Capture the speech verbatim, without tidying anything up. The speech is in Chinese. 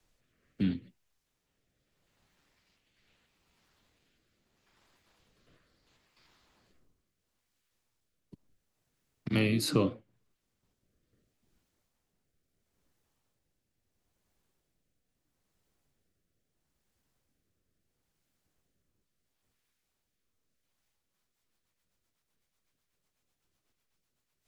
嗯没错。